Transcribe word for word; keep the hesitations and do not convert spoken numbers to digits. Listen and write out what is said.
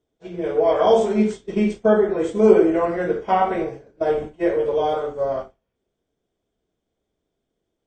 heating in water. Also heats, heats perfectly smooth. You don't hear the popping like you get with a lot of uh,